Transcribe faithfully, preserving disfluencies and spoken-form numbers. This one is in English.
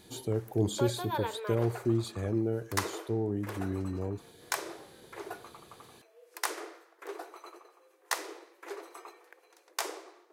The roster consisted of Stelfreeze, Hender and Story during most.